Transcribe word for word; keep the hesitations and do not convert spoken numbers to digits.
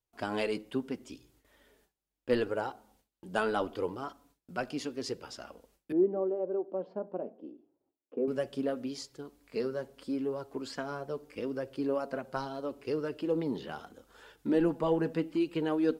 quand elle est tout petite. Pel bras, dans l'autre main, va qui so que se passava. Uno le avrò passato per aquí. Que de qui l'ha visto, que de qui lo ha cruzado, que de qui lo ha atrapado, que de qui lo menjado. Me lo pobre petit que n'ha jo